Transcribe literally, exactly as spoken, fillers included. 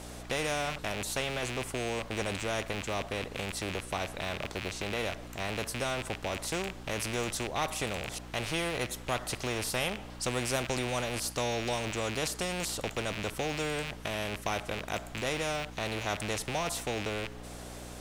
data, and same as before, we're gonna drag and drop it into the five M application data. And that's done for part two. Let's go to optionals, and here it's practically the same. So for example, you want to install long draw distance, open up the folder and five M app data, and you have this mods folder.